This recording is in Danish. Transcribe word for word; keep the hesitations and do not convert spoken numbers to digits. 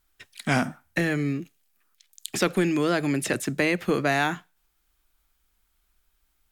Ja. Øhm, så kunne en måde at argumentere tilbage på være,